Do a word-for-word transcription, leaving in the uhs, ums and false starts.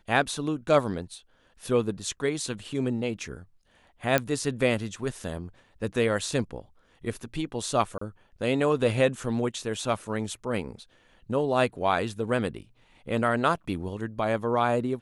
Absolute governments, through the disgrace of human nature, have this advantage with them, that they are simple. If the people suffer, they know the head from which their suffering springs, know likewise the remedy, and are not bewildered by a variety of